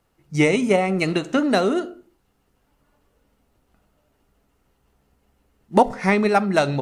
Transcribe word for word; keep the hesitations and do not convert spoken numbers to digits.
Dễ dàng nhận được tướng nữ. Bốc hai mươi lăm lần